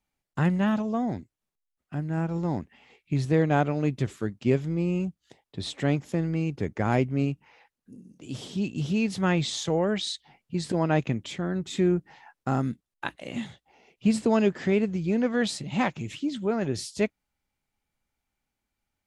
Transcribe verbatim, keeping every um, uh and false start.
I'm not alone. I'm not alone. He's there not only to forgive me, to strengthen me, to guide me. He he's my source. He's the one I can turn to. Um, I, he's the one who created the universe. Heck, if he's willing to stick